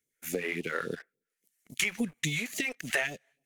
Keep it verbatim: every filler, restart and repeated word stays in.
Vader. Do you think that